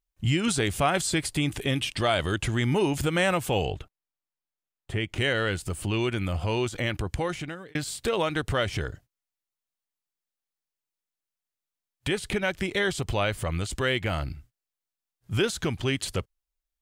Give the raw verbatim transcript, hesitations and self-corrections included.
Use a five sixteenths inch driver to remove the manifold. Take care as the fluid in the hose and proportioner is still under pressure. Disconnect the air supply from the spray gun. This completes the